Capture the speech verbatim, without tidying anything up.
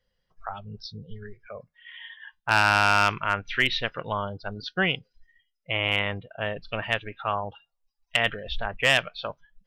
province and area code, um, on three separate lines on the screen, and uh, it's going to have to be called address.java. So